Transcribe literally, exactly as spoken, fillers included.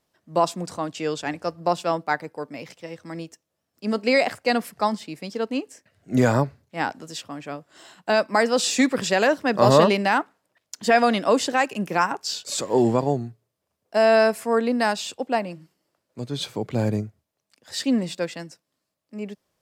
Bas moet gewoon chill zijn. Ik had Bas wel een paar keer kort meegekregen, maar niet... Iemand leer je echt kennen op vakantie, vind je dat niet? Ja. Ja, dat is gewoon zo. Uh, maar het was super gezellig met Bas uh-huh. en Linda. Zij wonen in Oostenrijk, in Graz. Zo, waarom? Uh, voor Linda's opleiding. Wat is er voor opleiding? Geschiedenisdocent. En die doet